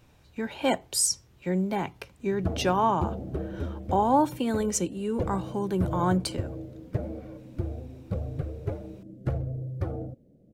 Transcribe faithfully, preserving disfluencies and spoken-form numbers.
your hips, your neck, your jaw, all feelings that you are holding on to.